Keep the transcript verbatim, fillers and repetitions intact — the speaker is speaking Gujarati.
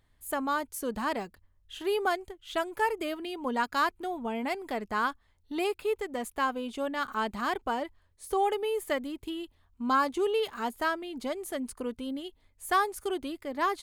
સમાજ સુધારક શ્રીમંત શંકરદેવની મુલાકાતનું વર્ણન કરતા લેખિત દસ્તાવેજોના આધાર પર સોળમી સદીથી માજુલી આસામી જનસંસ્કૃતિની સાંસ્કૃતિક રાજ